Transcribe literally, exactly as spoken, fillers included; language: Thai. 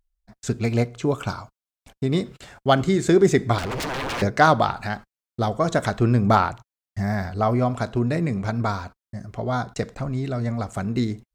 ศึกเล็กๆชั่วคราวทีนี้วันที่ซื้อไปสิบบาทเหลือเก้าบาทฮะเราก็จะขาดทุนหนึ่งบาทอ่าเรายอมขาดทุนได้ หนึ่งพัน บาทเพราะว่าเจ็บเท่านี้เรายังหลับฝันดี